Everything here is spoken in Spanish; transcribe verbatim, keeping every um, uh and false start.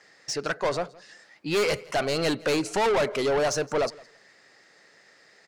y otras cosas. Y también el paid forward que yo voy a hacer por la